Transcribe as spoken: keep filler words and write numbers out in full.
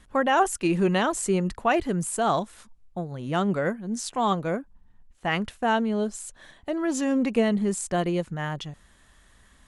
Twardowski, who now seemed quite himself, only younger and stronger, thanked Famulus and resumed again his study of magic.